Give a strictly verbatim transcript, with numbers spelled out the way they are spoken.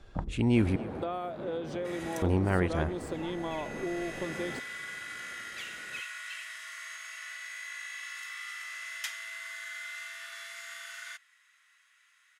She knew he when he married her.